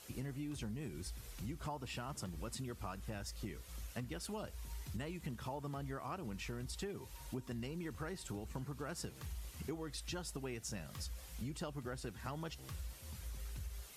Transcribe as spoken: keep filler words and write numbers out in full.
The interviews or news, you call the shots on what's in your podcast queue. And guess what? Now you can call them on your auto insurance too, with the Name Your Price tool from Progressive. It works just the way it sounds. You tell Progressive how much